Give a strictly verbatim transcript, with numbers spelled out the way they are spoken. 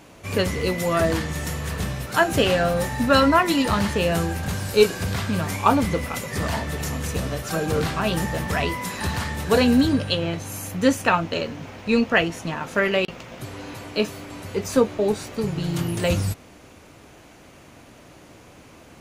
because it was on sale. Well, not really on sale. It, you know, all of the products are always on sale. That's why you're buying them, right? What I mean is discounted yung price niya for like, if it's supposed to be like